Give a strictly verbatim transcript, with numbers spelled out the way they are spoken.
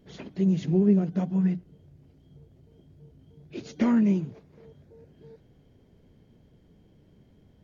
Something is moving on top of it. It's turning.